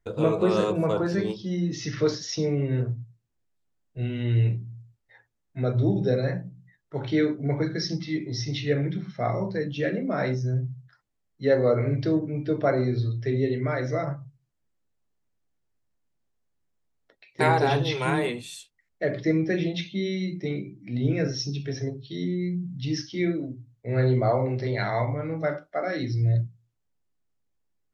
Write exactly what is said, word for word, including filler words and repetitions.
Uma coisa, a, a uma coisa farinha. que, se fosse assim, um, um- uma dúvida, né? Porque uma coisa que eu senti, sentiria muito falta é de animais, né? E agora, no teu, no teu paraíso, teria animais lá? Tem muita Cara, gente que. animais. É, porque tem muita gente que tem linhas assim de pensamento que diz que o- um animal não tem alma, não vai para o paraíso, né?